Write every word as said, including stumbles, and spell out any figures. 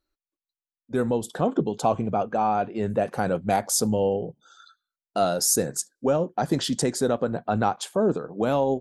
they're most comfortable talking about God in that kind of maximal uh, sense. Well, I think she takes it up a, a notch further. Well,